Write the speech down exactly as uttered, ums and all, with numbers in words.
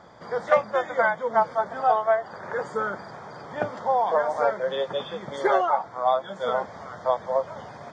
Yes, sir. Yes, sir. Give him a call. Yes, sir. Chill out. Yes, sir.